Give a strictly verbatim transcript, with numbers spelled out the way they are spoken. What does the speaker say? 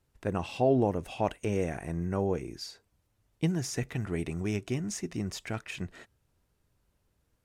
then a whole lot of hot air and noise. In the second reading, we again see the instruction